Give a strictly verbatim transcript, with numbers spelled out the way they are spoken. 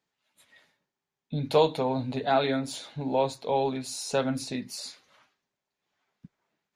In total, the Alliance lost all its seven seats.